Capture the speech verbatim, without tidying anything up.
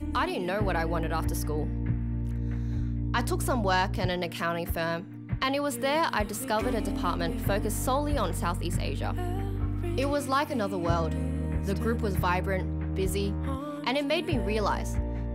I didn't know what I wanted after school. I took some work at an accounting firm, and it was there I discovered a department focused solely on Southeast Asia. It was like another world. The group was vibrant, busy, and it made me realise